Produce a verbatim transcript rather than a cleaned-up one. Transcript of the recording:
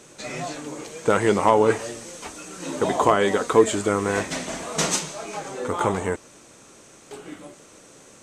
Down here in the hallway. Gotta be quiet, you got coaches down there. Gonna come in here.